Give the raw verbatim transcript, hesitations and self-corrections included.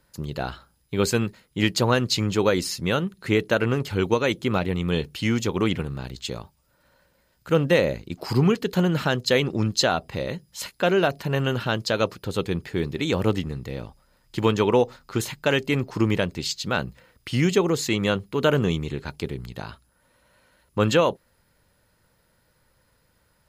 있습니다. 이것은 일정한 징조가 있으면 그에 따르는 결과가 있기 마련임을 비유적으로 이루는 말이죠. 그런데 이 구름을 뜻하는 한자인 운자 앞에 색깔을 나타내는 한자가 붙어서 된 표현들이 여럿 있는데요. 기본적으로 그 색깔을 띤 구름이란 뜻이지만 비유적으로 쓰이면 또 다른 의미를 갖게 됩니다. 먼저